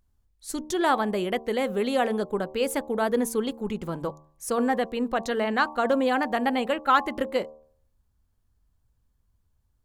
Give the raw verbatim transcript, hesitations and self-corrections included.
சுற்றுலா வந்த இடத்துல வெளியாளுங்க கூட பேசக்கூடாதுன்னு சொல்லி கூட்டிட்டு வந்தோம். சொன்னத பின்பற்றலன்னா கடுமையான தண்டனைகள் காத்துட்டு இருக்கு.